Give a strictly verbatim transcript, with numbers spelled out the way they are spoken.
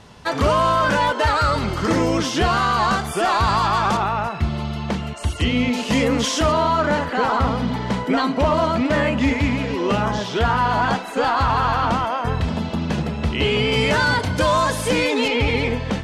Городом кружатся, с тихим шорохом нам под ноги ложатся. И от осени